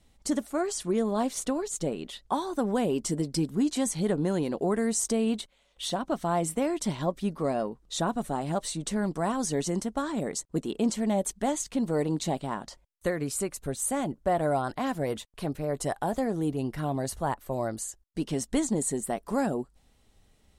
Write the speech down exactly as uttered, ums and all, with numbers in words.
to the first real-life store stage, all the way to the did we just hit a million orders stage. Shopify is there to help you grow. Shopify helps you turn browsers into buyers with the internet's best converting checkout. thirty-six percent better on average compared to other leading commerce platforms. Because businesses that grow